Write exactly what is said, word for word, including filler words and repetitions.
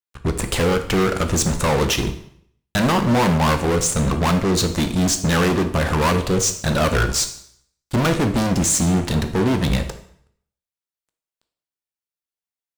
with the character of his mythology, and not more marvelous than the wonders of the East narrated by Herodotus and others. He might have been deceived into believing it.